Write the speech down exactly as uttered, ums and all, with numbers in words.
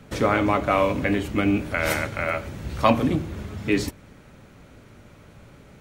Zhuhai Macao Management uh, uh, Company is